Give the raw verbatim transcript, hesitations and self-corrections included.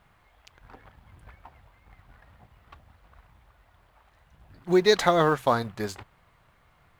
We did, however, find this